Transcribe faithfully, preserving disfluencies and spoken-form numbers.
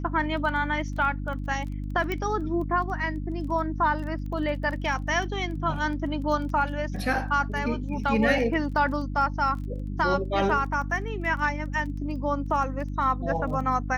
कहानियां बनाना स्टार्ट करता है, तभी तो वो झूठा वो एंथनी गोन्साल्वेस को लेकर के आता है, जो एंथनी गोन्साल्वेस अच्छा, आता है वो झूठा वो हिलता डुलता सा सांप के साथ आता है, नहीं मैं आई एम एंथनी गोन्साल्वेस सांप जैसा बनाता